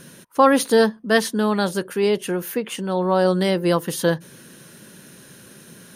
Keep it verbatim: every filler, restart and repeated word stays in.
Forrester, best known as the creator of fictional Royal Navy officer